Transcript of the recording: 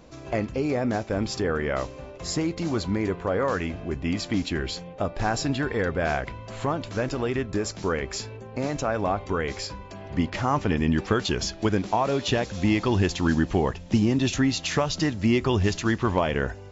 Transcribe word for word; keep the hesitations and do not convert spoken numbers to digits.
and A M F M stereo. Safety was made a priority with these features: a passenger airbag, front ventilated disc brakes, anti-lock brakes. Be confident in your purchase with an AutoCheck Vehicle History Report, the industry's trusted vehicle history provider.